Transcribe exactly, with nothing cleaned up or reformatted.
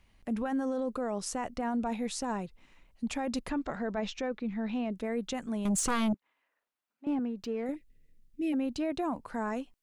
And when the little girl sat down by her side and tried to comfort her by stroking her hand very gently and saying, "Mammy dear, Mammy dear, don't cry,"